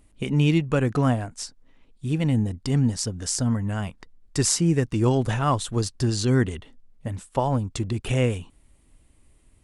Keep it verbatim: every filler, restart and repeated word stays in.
It needed but a glance, even in the dimness of the summer night, to see that the old house was deserted and falling to decay.